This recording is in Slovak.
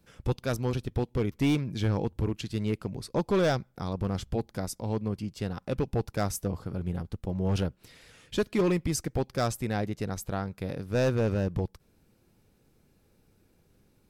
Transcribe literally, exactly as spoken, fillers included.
Podcast môžete podporiť tým, že ho odporúčite niekomu z okolia, alebo náš podcast ohodnotíte na Apple Podcastoch, veľmi nám to pomôže. Všetky olympijské podcasty nájdete na stránke w w w bodka